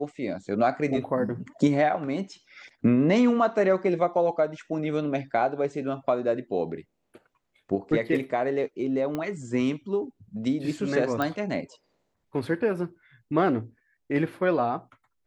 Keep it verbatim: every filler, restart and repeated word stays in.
confiança. Eu não acredito Concordo. que realmente nenhum material que ele vai colocar disponível no mercado vai ser de uma qualidade pobre. Porque, Porque... aquele cara, ele é, ele é um exemplo de, de sucesso negócio. na internet. Com certeza. Mano, ele foi lá,